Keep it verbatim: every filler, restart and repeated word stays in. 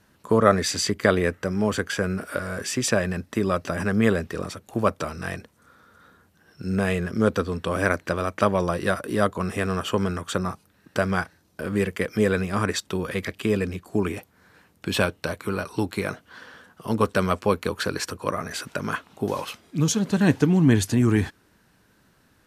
Koranissa sikäli, että Mooseksen sisäinen tila tai hänen mielentilansa kuvataan näin, näin myötätuntoa herättävällä tavalla. Ja Jaakon hienona suomennoksena tämä virke "mieleni ahdistuu eikä kieleni kulje" pysäyttää kyllä lukijan. Onko tämä poikkeuksellista Koranissa, tämä kuvaus? No sanotaan näin, että mun mielestäni juuri